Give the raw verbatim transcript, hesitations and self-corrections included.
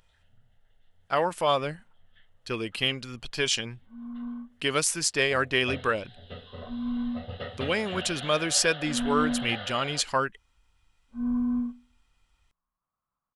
Our Father, till they came to the petition, give us this day our daily bread. The way in which his mother said these words made Johnny's heart